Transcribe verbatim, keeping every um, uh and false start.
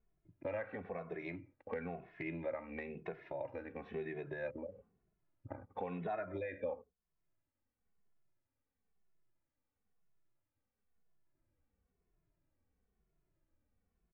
Requiem for a Dream, quello è un film veramente forte, ti consiglio di vederlo. Eh, Con Jared Leto.